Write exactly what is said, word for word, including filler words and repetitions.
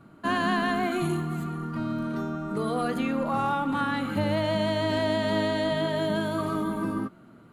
Lord, you are my help.